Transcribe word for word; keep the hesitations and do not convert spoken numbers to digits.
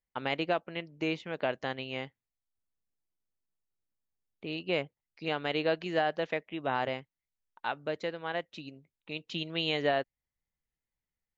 America अपने देश में करता नहीं है। ठीक है, क्योंकि अमेरिका की ज्यादातर फैक्ट्री बाहर है। अब बचा तुम्हारा चीन, क्योंकि चीन में ही है ज्यादा।